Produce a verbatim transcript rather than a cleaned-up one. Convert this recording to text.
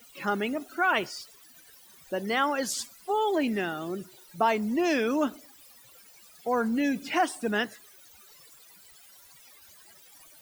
coming of Christ, that now is fully known by new or New Testament